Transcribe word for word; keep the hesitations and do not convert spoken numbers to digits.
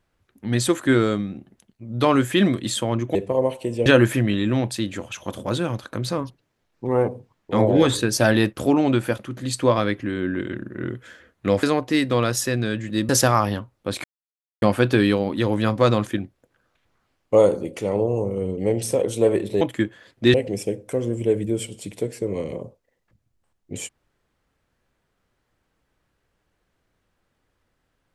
Mais sauf que euh, dans le film, ils se sont rendus compte. J'ai pas remarqué Déjà, direct. le film, il est long, tu sais, il dure, je crois, trois heures, un truc comme ça, hein. Ouais. Et en gros, Ouais. ça, ça allait être trop long de faire toute l'histoire avec le, le, le- l'en présenter dans la scène du début. Ça sert à rien. Parce qu'en fait, euh, il, re- il revient pas dans le film. Ouais, et clairement, euh, même ça, je l'avais, je l'avais Compte que déjà, direct, mais c'est vrai que quand j'ai vu la vidéo sur TikTok, ça m'a. Je me suis